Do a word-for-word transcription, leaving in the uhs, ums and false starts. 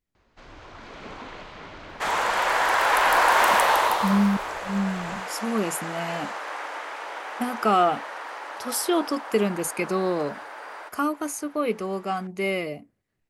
うん、うん、そうですね。なんか、年を取ってるんですけど、顔がすごい童顔で